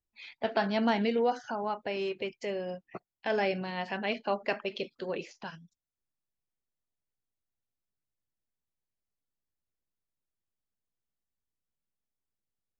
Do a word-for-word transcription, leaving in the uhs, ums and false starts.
แต่ตอนเนี้ยใหม่ไม่รู้ว่าเขาอะไปไปเจออะไรมาทำให้เขากลับไปเก็บตัวอีกครั้ง